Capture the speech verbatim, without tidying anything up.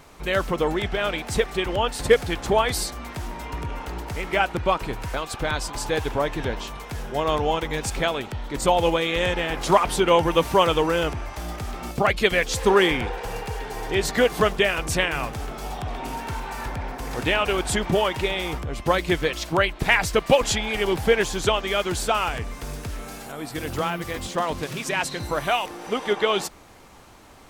There for the rebound, he tipped it once, tipped it twice, and got the bucket. Bounce pass instead to Brajkovic. One-on-one against Kelly. Gets all the way in and drops it over the front of the rim. Brajkovic three is good from downtown. We're down to a two-point game. There's Brajkovic. Great pass to Bocciini, who finishes on the other side. Now he's going to drive against Charlton. He's asking for help. Luka goes.